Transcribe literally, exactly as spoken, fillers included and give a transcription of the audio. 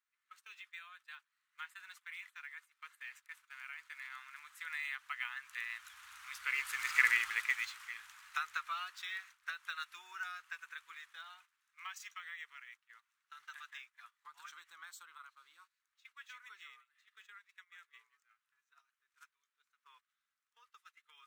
Questo G P O già, ma è stata un'esperienza, ragazzi, pazzesca, è stata veramente un'emozione appagante, un'esperienza indescrivibile. Che dici, Phil? Tanta pace, tanta natura, tanta tranquillità. Ma si paga che parecchio. Tanta fatica. Quanto ci avete messo a arrivare a Pavia? Cinque giorni pieni, cinque giorni di cammino pieni. Esatto, esatto, tra tutto è stato molto faticoso.